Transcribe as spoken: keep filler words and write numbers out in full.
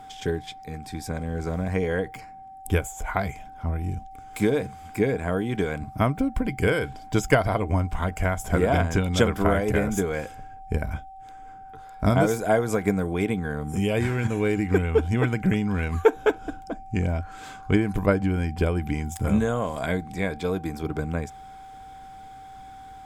Church in Tucson, Arizona. Hey, Eric. Yes. Hi. How are you? Good. Good. How are you doing? I'm doing pretty good. Just got out of one podcast, headed yeah, into another jumped podcast. right into it. Yeah. Um, I was I was like in the waiting room. Yeah, you were in the waiting room. You were in the green room. Yeah. We didn't provide you with any jelly beans, though. No. I yeah, jelly beans would have been nice.